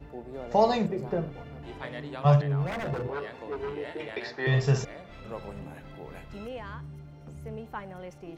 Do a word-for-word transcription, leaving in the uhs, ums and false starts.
Falling victim of none of the experiences. ဒီနေ့က semi finalist တွေ